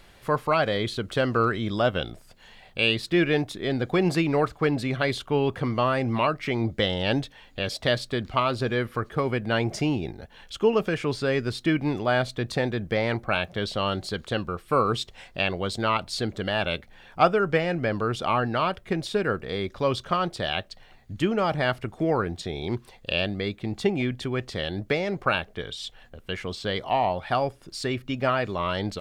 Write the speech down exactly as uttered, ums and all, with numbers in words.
For Friday, September eleventh. A student in the Quincy North Quincy High School Combined Marching Band has tested positive for covid nineteen. School officials say the student last attended band practice on September first and was not symptomatic. Other band members are not considered a close contact, do not have to quarantine, and may continue to attend band practice. Officials say all health safety guidelines